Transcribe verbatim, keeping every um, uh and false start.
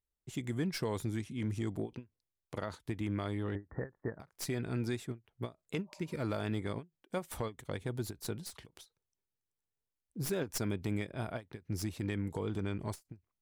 Welche Gewinnchancen sich ihm hier boten, brachte die Majorität der Aktien an sich und war endlich alleiniger und erfolgreicher Besitzer des Clubs. Seltsame Dinge ereigneten sich in dem Goldenen Osten.